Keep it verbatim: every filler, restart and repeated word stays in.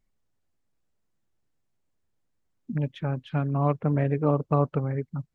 अच्छा अच्छा, north America और साउथ अमेरिका।